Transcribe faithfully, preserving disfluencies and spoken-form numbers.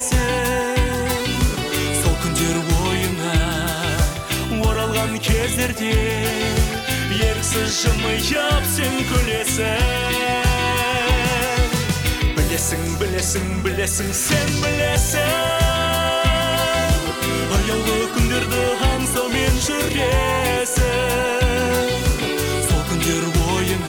сол күндер ойыңа оралған кездерде еріксіз жымиып сен күлесің. Білесің, білесің, білесің, сен білесің, аяулы күндерді аңсаумен жүресің. Сол күндер ойыңа